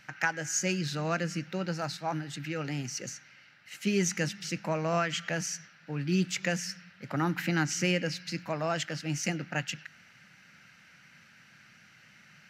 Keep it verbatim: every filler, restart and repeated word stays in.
a cada seis horas e todas as formas de violências físicas, psicológicas, políticas, econômico-financeiras, psicológicas, vêm sendo praticadas.